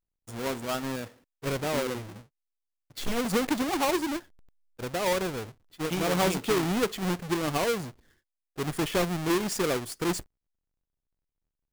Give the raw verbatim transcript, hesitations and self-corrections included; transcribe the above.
Vozes lá, né? Era da hora. Tinha os ranks de Lan House, né? Era da hora, velho. Tinha uma Lan House que eu ia, tinha um rank de Lan House. Quando fechava o mês, sei lá, os três